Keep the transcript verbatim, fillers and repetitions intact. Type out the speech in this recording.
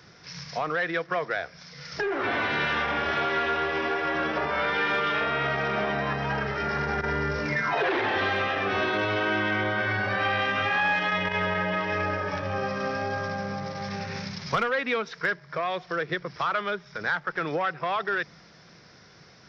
on radio programs. When a radio script calls for a hippopotamus, an African warthog, or a